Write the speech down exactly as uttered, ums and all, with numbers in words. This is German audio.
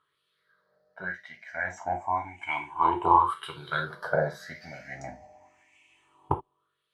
Durch die Kreisreform kam Heudorf zum Landkreis Sigmaringen.